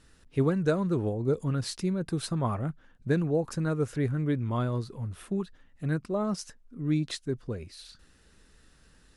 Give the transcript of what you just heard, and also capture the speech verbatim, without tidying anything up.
He went down the Volga on a steamer to Samara, then walked another three hundred miles on foot, and at last reached the place.